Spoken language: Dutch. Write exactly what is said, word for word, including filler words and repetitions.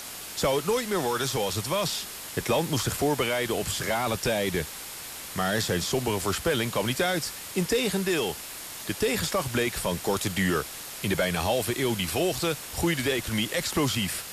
zou het nooit meer worden zoals het was. Het land moest zich voorbereiden op schrale tijden. Maar zijn sombere voorspelling kwam niet uit. Integendeel, de tegenslag bleek van korte duur. In de bijna halve eeuw die volgde groeide de economie explosief.